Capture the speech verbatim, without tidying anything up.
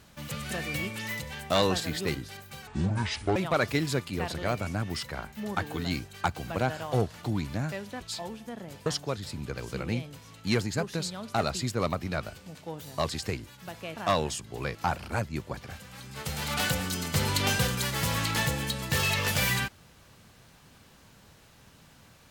El cistell. Un espai per a aquells a qui els agrada anar a buscar, a collir, a comprar o cuinar. Dos quarts i cinc de deu de la nit i els dissabtes a les sis de la matinada. El cistell. Els bolets. A Ràdio quatre.